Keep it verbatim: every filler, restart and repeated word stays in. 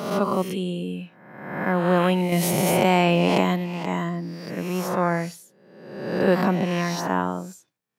difficulty or willingness to stay again and again, a resource to accompany ourselves.